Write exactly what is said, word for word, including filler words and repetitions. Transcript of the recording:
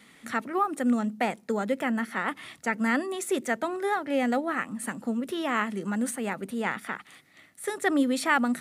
คับร่วมจำนวนแปดตัวด้วยกันนะคะจากนั้นนิสิตจะต้องเลือกเรียนระหว่างสังคมวิทยาหรือมนุษยวิทยาค่ะซึ่งจะมีวิชาบัง